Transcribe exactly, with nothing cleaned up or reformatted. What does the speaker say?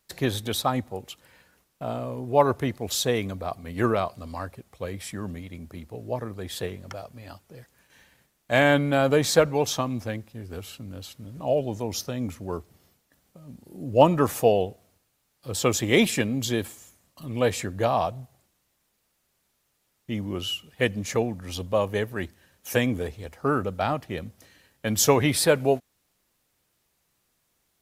his disciples, uh, what are people saying about me? You're out in the marketplace, you're meeting people. What are they saying about me out there? And uh, they said, well, some think you're this and this. And all of those things were um, wonderful associations, if unless you're God. He was head and shoulders above everything they had heard about him. And so he said, well,